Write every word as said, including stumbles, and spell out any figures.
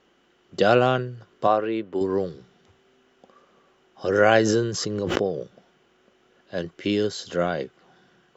Jalan Pari Burong Horizon Singapore and Peirce Drive